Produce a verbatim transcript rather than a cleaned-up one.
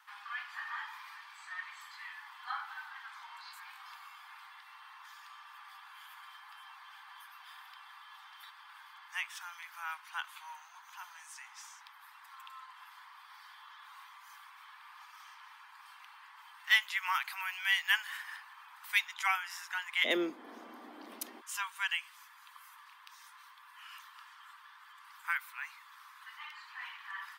Operator ambulance service to London Liverpool Street. Next time we go our platform, what platform is this? The engine might come on in a minute then. I think the driver is going to get him self ready. Hopefully.